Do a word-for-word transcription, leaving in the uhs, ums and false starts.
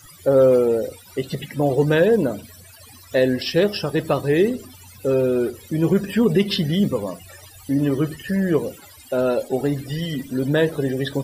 euh, est typiquement romaine. Elle cherche à réparer euh, une rupture d'équilibre, une rupture, euh, aurait dit le maître des jurisconsultes,